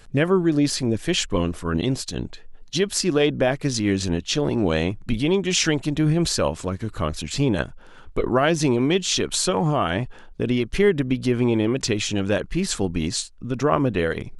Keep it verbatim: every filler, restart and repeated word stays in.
Never releasing the fishbone for an instant, Gypsy laid back his ears in a chilling way, beginning to shrink into himself like a concertina, but rising amidships so high that he appeared to be giving an imitation of that peaceful beast, the dromedary.